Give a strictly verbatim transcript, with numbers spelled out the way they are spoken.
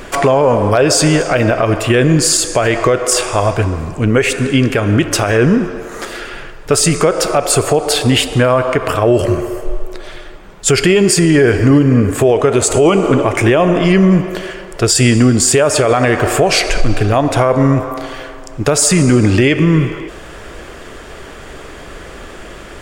Klar, weil sie eine Audienz bei Gott haben und möchten ihn gern mitteilen, dass sie Gott ab sofort nicht mehr gebrauchen. So stehen sie nun vor Gottes Thron und erklären ihm, dass sie nun sehr, sehr lange geforscht und gelernt haben und dass sie nun leben